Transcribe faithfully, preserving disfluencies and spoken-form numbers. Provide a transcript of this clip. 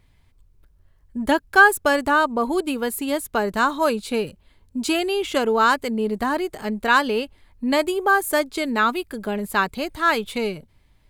ધક્કા સ્પર્ધા બહુ દિવસીય સ્પર્ધા હોય છે, જેની શરૂઆત નિર્ધારિત અંતરાલે નદીમાં સજ્જ નાવિકગણ સાથે થાય છે.